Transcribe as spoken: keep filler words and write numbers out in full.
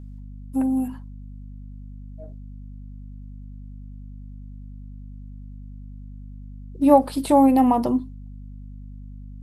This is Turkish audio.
Ee, Yok, hiç oynamadım.